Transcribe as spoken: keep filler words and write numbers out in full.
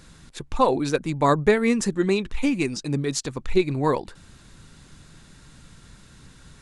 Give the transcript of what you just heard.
Suppose that the barbarians had remained pagans in the midst of a pagan world.